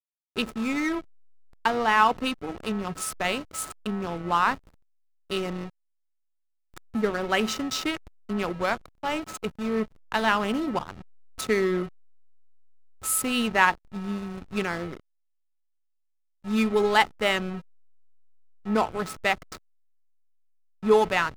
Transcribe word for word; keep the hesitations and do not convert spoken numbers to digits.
If you allow people in your space, in your life, in your relationship, in your workplace, if you allow anyone to see that you, you know, you will let them not respect your boundaries,